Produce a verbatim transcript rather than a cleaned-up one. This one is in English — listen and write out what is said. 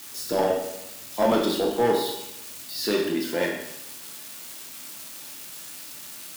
Stop. How much is for cost? He said to his friend.